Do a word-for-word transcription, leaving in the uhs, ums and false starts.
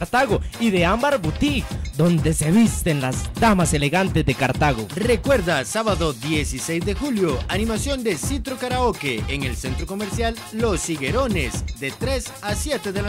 Cartago y de Ámbar Boutique, donde se visten las damas elegantes de Cartago. Recuerda, sábado dieciséis de julio, animación de Citro Karaoke en el Centro Comercial Los Higuerones, de tres a siete de la noche.